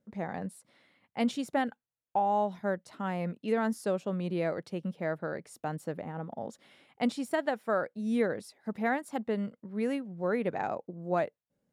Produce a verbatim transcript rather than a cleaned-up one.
parents, and she spent all her time either on social media or taking care of her expensive animals. And she said that for years, her parents had been really worried about what